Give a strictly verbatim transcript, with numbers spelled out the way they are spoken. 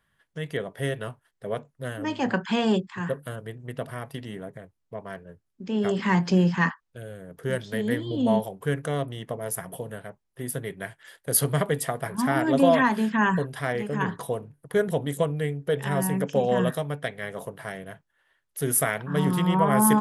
ไม่เกี่ยวกับเพศเนาะแต่ว่าอ่าไม่เกี่ยวกับเพศค่ะมิตรอ่ามิตรมิตรภาพที่ดีแล้วกันประมาณนั้นดีครับค่ะดีค่ะเออเพื่โอเคอนในในมุมมองของเพื่อนก็มีประมาณสามคนนะครับที่สนิทนะแต่ส่วนมากเป็นชาวต่างอ๋อชาติแล้วก็ดีค่ะดีค่ะคนไทยก็หนึ่ดีค่ะงคนเพื่อนผมมีคนหนึ่งเป็นโอชาวสิงคโปร์เคค่ะแล้วก็มาแต่งงานกับคนไทยนะสื่อสารอ๋อมาอยู่ที่นี่ประมาณสิบ